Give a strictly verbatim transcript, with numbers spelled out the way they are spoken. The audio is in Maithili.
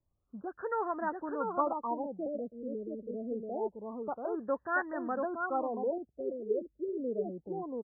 जखनो हमरा कोनो बड़ आवश्यक वस्तु लेबाक रहैत रहै तऽ ओहि दोकान में मदद करऽ लेल कोन रहैत कोनो